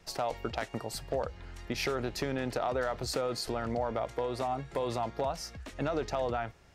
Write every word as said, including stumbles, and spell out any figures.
to help for technical support. Be sure to tune in to other episodes to learn more about Boson, Boson Plus, and other Teledyne